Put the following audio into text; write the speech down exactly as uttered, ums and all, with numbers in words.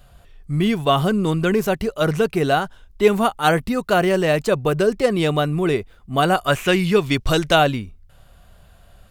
मी वाहन नोंदणीसाठी अर्ज केला तेव्हा आर.टी.ओ. कार्यालयाच्या बदलत्या नियमांमुळे मला असह्य विफलता आली.